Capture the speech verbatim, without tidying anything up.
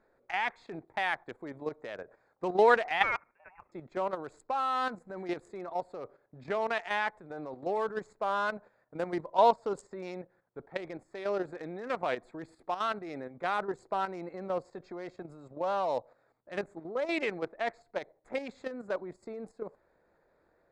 action-packed if we've looked at it. The Lord acts, see Jonah responds, then we have seen also Jonah act, and then the Lord respond, and then we've also seen the pagan sailors and Ninevites responding, and God responding in those situations as well. And it's laden with expectations that we've seen so